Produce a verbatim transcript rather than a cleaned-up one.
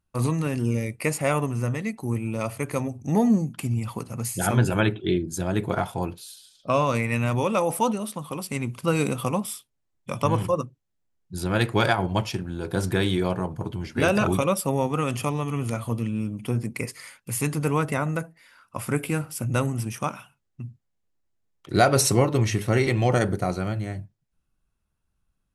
اظن الكاس هياخده من الزمالك، والافريقيا مم- ممكن ياخدها يا بس عم صعب. الزمالك ايه، الزمالك واقع خالص. اه يعني انا بقول لك هو فاضي اصلا خلاص، يعني ابتدى خلاص، يعتبر امم فاضي. الزمالك واقع، وماتش الكاس جاي يقرب برضه، مش لا بعيد لا قوي. خلاص، هو بيراميدز ان شاء الله بيراميدز هياخد بطولة الكاس. بس انت دلوقتي عندك افريقيا سان داونز مش واقع. لا بس برضه مش الفريق المرعب بتاع زمان يعني.